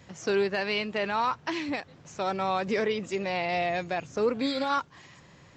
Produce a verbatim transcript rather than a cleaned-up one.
Assolutamente no, sono di origine verso Urbino,